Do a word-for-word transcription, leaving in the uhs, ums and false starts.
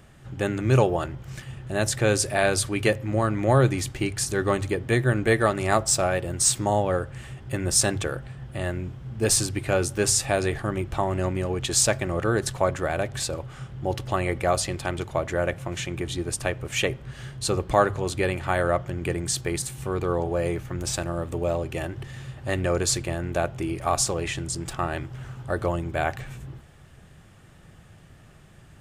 than the middle one. And that's because as we get more and more of these peaks, they're going to get bigger and bigger on the outside and smaller in the center. And this is because this has a Hermite polynomial which is second order. It's quadratic, so multiplying a Gaussian times a quadratic function gives you this type of shape. So the particle is getting higher up and getting spaced further away from the center of the well again. And notice again that the oscillations in time are going back